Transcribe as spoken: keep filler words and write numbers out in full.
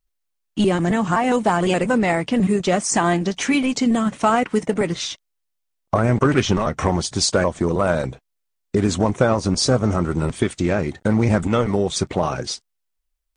I am an Ohio Valley Native American who just signed a treaty to not fight with the British. I am British and I promise to stay off your land. It is one thousand seven hundred fifty-eight and we have no more supplies.